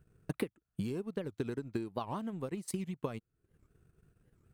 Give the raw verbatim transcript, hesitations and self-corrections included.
ஏவுதளத்திலிருந்து வானம் வரை சீறிப்பாய்